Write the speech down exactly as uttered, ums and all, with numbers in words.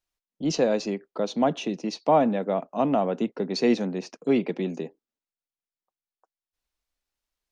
Iseasi, kas matšid Hispaaniaga annavad ikkagi seisundist õige pildi?